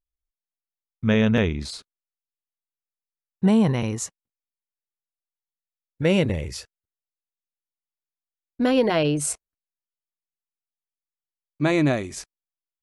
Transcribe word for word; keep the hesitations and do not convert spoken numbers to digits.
Mayonnaise. Mayonnaise. Mayonnaise. Mayonnaise. Mayonnaise.